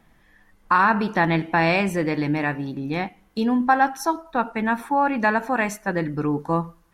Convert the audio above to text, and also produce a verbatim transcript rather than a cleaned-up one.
Abita nel Paese delle Meraviglie, in un palazzotto appena fuori dalla foresta del Bruco.